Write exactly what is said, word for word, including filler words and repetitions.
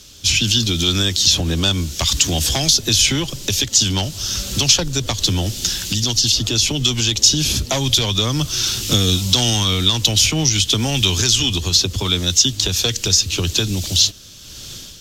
Suivi de données qui sont les mêmes partout en France et sur, effectivement, dans chaque département, l'identification d'objectifs à hauteur d'homme euh, dans euh, l'intention justement de résoudre ces problématiques qui affectent la sécurité de nos concitoyens.